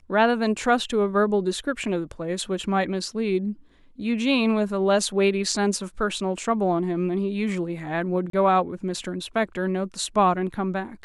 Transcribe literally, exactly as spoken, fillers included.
Rather than trust to a verbal description of the place, which might mislead, Eugene, with a less weighty sense of personal trouble on him than he usually had, would go out with Mister Inspector, note the spot, and come back.